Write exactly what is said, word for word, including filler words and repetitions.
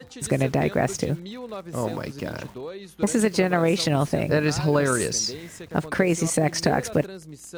It's going to digress too. Oh my god. This is a generational thing. That is hilarious. Of crazy sex talks, but